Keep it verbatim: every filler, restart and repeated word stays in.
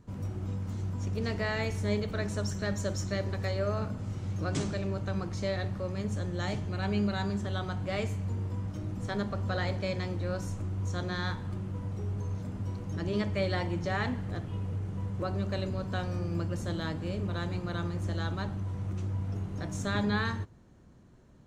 Sige na guys, na hindi pa nag-subscribe, subscribe na kayo. Huwag niyo kalimutang mag-share and comments and like. Maraming maraming salamat guys. Sana pagpalain kayo ng Diyos. Sana mag-ingat kayo lagi dyan. At huwag niyo kalimutang magdasal lagi. Maraming maraming salamat. At sana